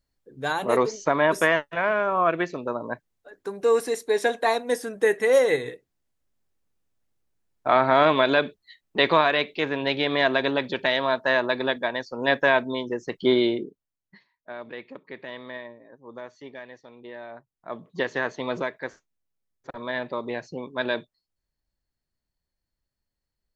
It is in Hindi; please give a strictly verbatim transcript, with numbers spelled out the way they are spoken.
गाने और तुम उस समय उस पे ना और भी सुनता था मैं। तुम तो उस स्पेशल टाइम में सुनते थे। हाँ हाँ, मतलब देखो, हर एक की जिंदगी में अलग अलग जो टाइम आता है, अलग अलग गाने सुन लेता है आदमी। जैसे कि ब्रेकअप के टाइम में उदासी गाने सुन लिया। अब जैसे हंसी मजाक का समय है तो अभी हंसी, मतलब